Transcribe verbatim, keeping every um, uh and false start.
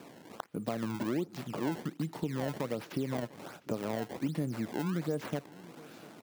bei einem großen, großen E-Commercer das Thema bereits intensiv umgesetzt hat.